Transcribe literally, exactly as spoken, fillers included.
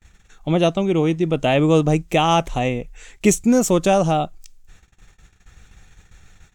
और मैं चाहता हूँ कि रोहित ही बताए, बिकॉज भाई क्या था ये, किसने सोचा था